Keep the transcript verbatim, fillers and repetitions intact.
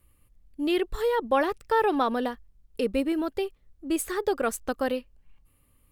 ନିର୍ଭୟା ବଳାତ୍କାର ମାମଲା ଏବେ ବି ମୋତେ ବିଷାଦଗ୍ରସ୍ତ କରେ।